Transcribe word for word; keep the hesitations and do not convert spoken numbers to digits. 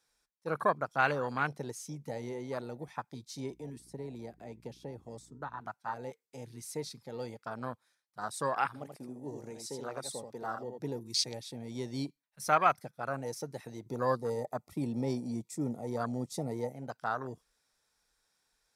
Tirakoоб dhaqaale oo maanta la sii daayay ayaa lagu xaqiijiyay in Australia ay gashay hoos u dhaca dhaqaale ee recession-ka loo yaqaano, taasoo ah markii ugu horreysay laga soo bilaabo bilowgii sagaashameeyadii. Xisaabaadka qaran ee saddexdii bilood ee Abriil, May iyo Juun ayaa muujinaya in dhaqaaluhu